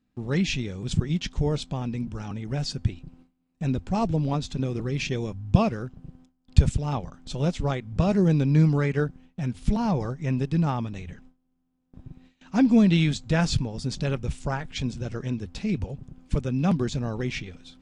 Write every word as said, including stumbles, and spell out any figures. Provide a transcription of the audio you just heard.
ratios for each corresponding brownie recipe. And the problem wants to know the ratio of butter to flour. So let's write butter in the numerator and flour in the denominator. I'm going to use decimals instead of the fractions that are in the table for the numbers in our ratios.